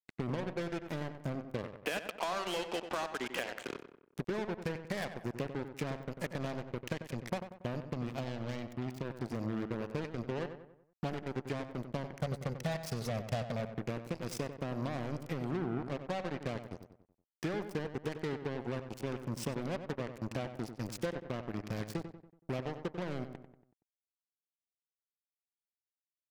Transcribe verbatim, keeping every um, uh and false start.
be motivated and unfair. That's our local property taxes. The bill would take half of the Douglas Johnson Economic Protection Trust Fund from the Iron Range Resources and Rehabilitation Board. Money for the Johnson Fund comes from taxes on taconite production assessed on mines in lieu of property taxes. Bill said the decade-old legislation setting up production taxes instead of property taxes levels the playing